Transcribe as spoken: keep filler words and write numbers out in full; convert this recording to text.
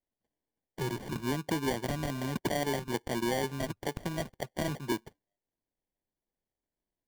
El siguiente diagrama muestra a las localidades más próximas a Sandvik.